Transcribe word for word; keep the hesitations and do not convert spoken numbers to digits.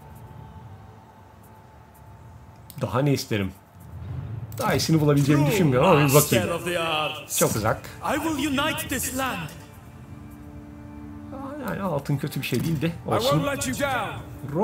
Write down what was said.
Daha ne isterim? Daha iyisini bulabileceğimi düşünmüyorum ama bir bakayım. Çok uzak. Yani altın kötü bir şey değildi. Olsun.